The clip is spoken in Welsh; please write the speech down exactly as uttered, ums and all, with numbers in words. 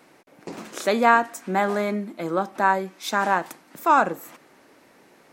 Lleiad, melyn, aelodau, siarad, ffordd.